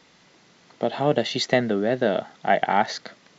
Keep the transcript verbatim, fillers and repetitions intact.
"But how does she stand the weather?" I asked.